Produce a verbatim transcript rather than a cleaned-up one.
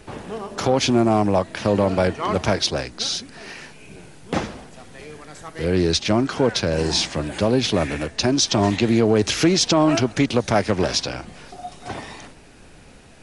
Caught in an arm lock held on by Lepac's legs. There he is, John Cortez from Dulwich, London, at ten stone, giving away three stone to Pete Lepac of Leicester.